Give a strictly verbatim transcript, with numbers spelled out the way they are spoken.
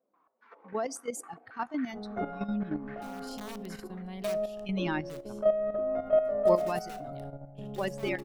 Was this a covenantal union Musi być w tym najlepszy. in the eyes of God? Or was it not? Was there